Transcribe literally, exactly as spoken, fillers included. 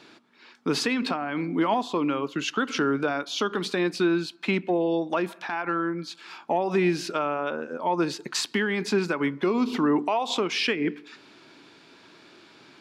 At the same time, we also know through Scripture that circumstances, people, life patterns, all these, uh, all these experiences that we go through also shape